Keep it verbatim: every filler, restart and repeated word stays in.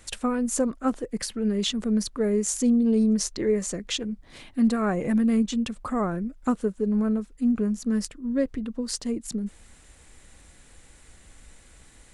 to find some other explanation for Miss Grey's seemingly mysterious action, and I am an agent of crime other than one of England's most reputable statesmen.